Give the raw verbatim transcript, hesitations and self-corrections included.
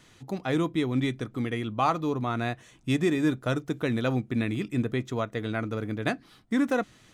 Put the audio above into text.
ஐரோப்பிய ஒன்றியத்திற்கும் இடையில் பாரதூரமான எதிர் எதிர் கருத்துக்கள் நிலவும் பின்னணியில் இந்த பேச்சுவார்த்தைகள் நடந்து வருகின்றன. இருதரப்பு